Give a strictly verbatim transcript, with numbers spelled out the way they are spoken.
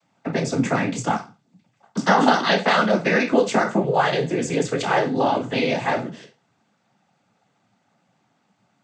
Okay, so I'm trying to stop. Alpha, I found a very cool chart from Wine Enthusiast, which I love. They have